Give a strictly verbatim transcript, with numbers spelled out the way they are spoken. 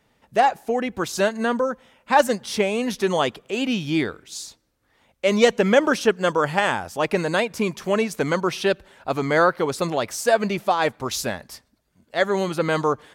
That forty percent number hasn't changed in like eighty years. And yet the membership number has. Like in the nineteen twenties, the membership of America was something like seventy-five percent. Everyone was a member.